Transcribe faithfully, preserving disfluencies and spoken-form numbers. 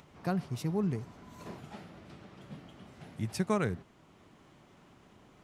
কাল হেসে বললে, ইচ্ছে করে